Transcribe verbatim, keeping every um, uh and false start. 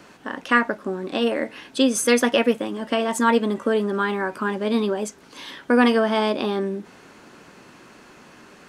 uh, Capricorn, air. Jesus, there's like everything, okay? That's not even including the minor arcana, but anyways, we're going to go ahead and